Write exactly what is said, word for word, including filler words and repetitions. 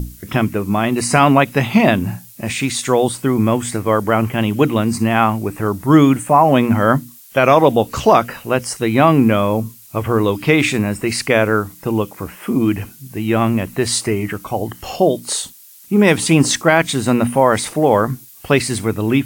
attempt of mine to sound like the hen as she strolls through most of our Brown County woodlands now with her brood following her. That audible cluck lets the young know of her location as they scatter to look for food. The young at this stage are called poults. You may have seen scratches on the forest floor, places where the leaf